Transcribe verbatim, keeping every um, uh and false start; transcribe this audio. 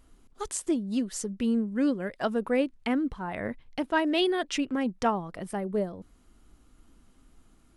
What's the use of being ruler of a great empire if I may not treat my dog as I will?